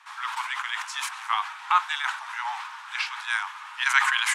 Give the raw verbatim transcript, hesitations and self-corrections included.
le produit collectif qui va amener l'air comburant des chaudières et évacuer les